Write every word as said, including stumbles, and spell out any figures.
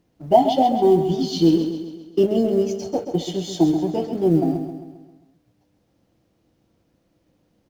Benjamin Vigier est ministre sous son gouvernement.